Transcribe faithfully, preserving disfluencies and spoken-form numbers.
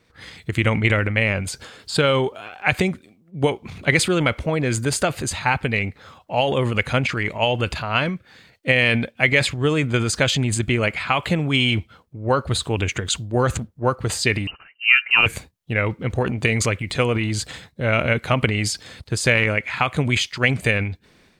if you don't meet our demands. So I think what I guess really my point is this stuff is happening all over the country all the time. And I guess really the discussion needs to be like, how can we work with school districts, work, work with cities, with, you know, important things like utilities, uh, companies to say, like, how can we strengthen